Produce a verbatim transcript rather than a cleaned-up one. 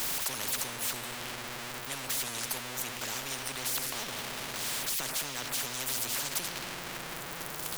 Konec konců nemusí nikomu vyprávět, kde spal. Stačí nadšeně vzdychat.